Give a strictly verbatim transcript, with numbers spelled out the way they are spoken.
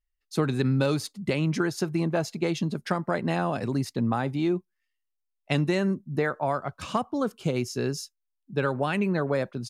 sort of the most dangerous of the investigations of Trump right now, at least in my view. And then there are a couple of cases that are winding their way up to the